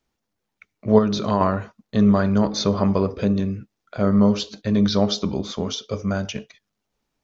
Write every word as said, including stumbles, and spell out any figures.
Words are, in my not-so-humble opinion, our most inexhaustible source of magic.